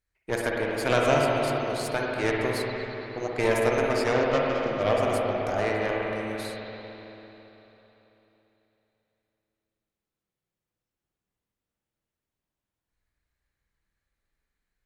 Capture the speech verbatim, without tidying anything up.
Y hasta que no se las das, no se no se están quietos, como que ya están demasiado acostumbrados a las pantallas ya los niños.